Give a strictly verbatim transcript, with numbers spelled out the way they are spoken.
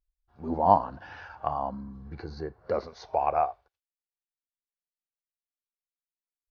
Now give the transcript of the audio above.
move on um, because it doesn't spot up.